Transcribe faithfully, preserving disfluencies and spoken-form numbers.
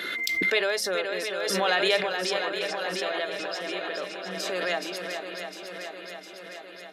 Pero eso, pero eso, eso molaría que la serie, pero soy realista.